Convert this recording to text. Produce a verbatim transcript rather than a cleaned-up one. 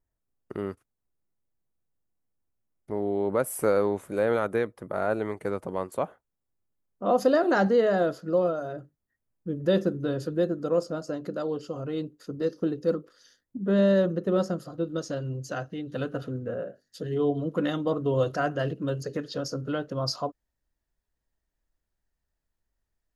مم. وبس وفي الأيام العادية بتبقى أقل من كده طبعا، صح؟ اه، في الايام العاديه، في اللي هو في بدايه الد- في بدايه الدراسه مثلا كده، اول شهرين في بدايه كل ترم، ب- بتبقى مثلا في حدود مثلا ساعتين ثلاثه في ال- في اليوم. ممكن ايام برضو تعدي عليك ما تذاكرش، مثلا طلعت مع اصحابك.